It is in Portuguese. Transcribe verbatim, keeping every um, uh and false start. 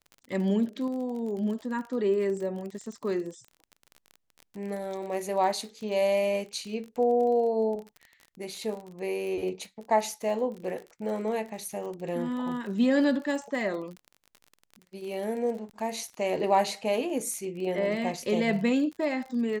É muito, muito natureza, muito essas coisas. Não, mas eu acho que é tipo. Deixa eu ver. Tipo Castelo Branco. Não, não é Castelo Branco. Ah, Viana do Castelo. Viana do Castelo. Eu acho que é esse, Viana do É, ele é Castelo. bem perto mesmo.